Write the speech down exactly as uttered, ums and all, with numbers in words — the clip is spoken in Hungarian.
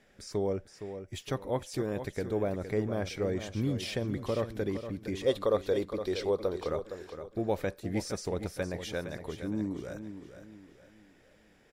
szól, szól és csak akciójeleneteket dobálnak egymásra, és nincs semmi karakterépítés. Egy karakterépítés volt, amikor a Boba Fett visszaszólt a Fennec Shennek, hogy